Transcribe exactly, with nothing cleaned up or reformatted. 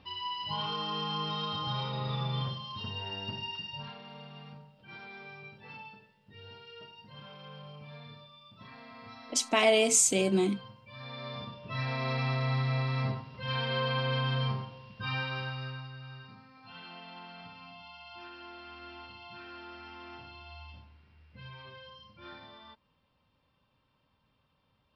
Parecer, né?